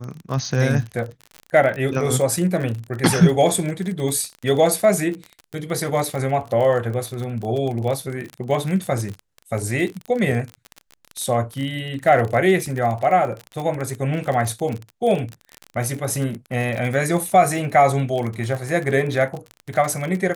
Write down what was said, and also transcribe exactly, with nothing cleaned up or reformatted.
Nossa, é. Então, cara, eu, eu sou assim também, porque assim, eu gosto muito de doce, e eu gosto de fazer. Então, tipo assim, eu gosto de fazer uma torta, eu gosto de fazer um bolo, eu gosto de fazer, eu gosto muito de fazer. Fazer e comer, né? Só que, cara, eu parei, assim, deu uma parada. Tô falando pra você que eu nunca mais como? Como. Mas, tipo assim, é, ao invés de eu fazer em casa um bolo, que eu já fazia grande, já que eu ficava a semana inteira